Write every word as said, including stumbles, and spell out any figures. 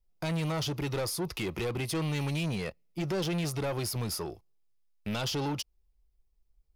а не наши предрассудки, приобретенные мнения и даже не здравый смысл. Наши лучшие